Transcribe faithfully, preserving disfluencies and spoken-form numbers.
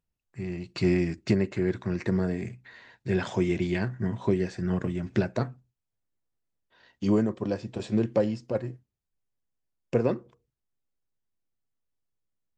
eh, que tiene que ver con el tema de, de la joyería, ¿no? Joyas en oro y en plata. Y bueno, por la situación del país, pare... ¿Perdón?